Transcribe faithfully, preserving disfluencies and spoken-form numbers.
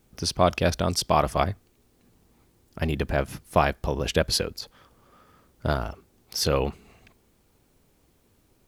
this podcast on Spotify, I need to have five published episodes. Uh, so